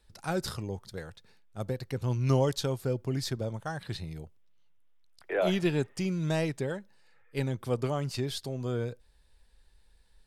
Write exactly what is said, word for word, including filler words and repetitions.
het uitgelokt werd. Nou Bert, ik heb nog nooit zoveel politie bij elkaar gezien, joh. Ja. Iedere tien meter in een kwadrantje stonden